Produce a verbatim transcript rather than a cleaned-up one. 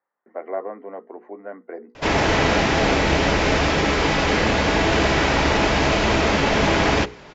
Parlàvem d'una profunda empremta.